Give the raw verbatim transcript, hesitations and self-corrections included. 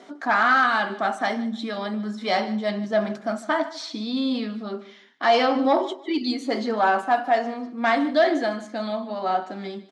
caro, passagem de ônibus, viagem de ônibus é muito cansativo. Aí eu morro de preguiça de ir lá, sabe? Faz uns mais de dois anos que eu não vou lá também.